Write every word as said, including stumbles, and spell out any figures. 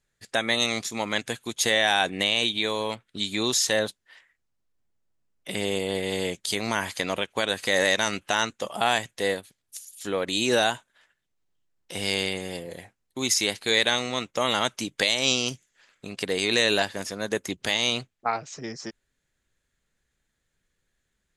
También en su momento escuché a Neyo y User. Eh, ¿quién más? Que no recuerdo, es que eran tantos. Ah, este, Florida. Eh, uy, sí, es que eran un montón, la T-Pain. Increíble las canciones de T-Pain. Ah, sí, sí.